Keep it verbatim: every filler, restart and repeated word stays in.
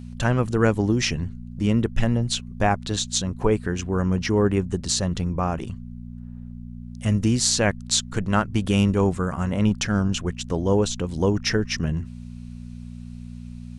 Time of the Revolution, the Independents, Baptists, and Quakers were a majority of the dissenting body, and these sects could not be gained over on any terms which the lowest of low churchmen